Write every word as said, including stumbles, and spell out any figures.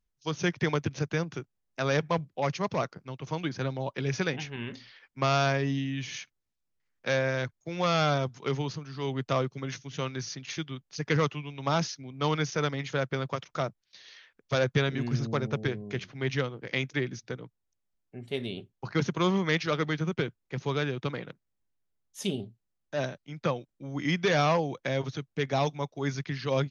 você que tem uma trinta setenta, ela é uma ótima placa. Não tô falando isso, ela é, uma, ela é excelente. Uhum. Mas é, com a evolução do jogo e tal, e como eles funcionam nesse sentido, se você quer jogar tudo no máximo, não necessariamente vale a pena quatro K. Vale a pena mil quatrocentos e quarenta p, que é tipo mediano, é entre eles, entendeu? Entendi. Porque você provavelmente joga mil e oitenta p, que é Full H D também, né? Sim. É, então, o ideal é você pegar alguma coisa que jogue